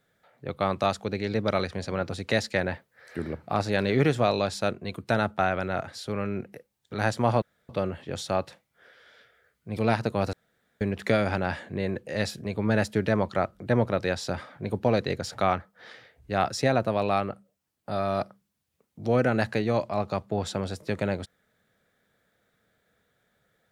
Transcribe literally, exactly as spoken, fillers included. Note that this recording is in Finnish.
joka on taas kuitenkin liberalismin semmoinen tosi keskeinen Kyllä. asia, niin Yhdysvalloissa niin kuin tänä päivänä sun on lähes mahdoton, jos sä oot niin kuin lähtökohtaisesti synnyt köyhänä, niin edes niin kuin menestyy demokra- demokratiassa, niin kuin politiikassakaan. Ja siellä tavallaan äh, voidaan ehkä jo alkaa puhua semmoisesta jonkinnäköistä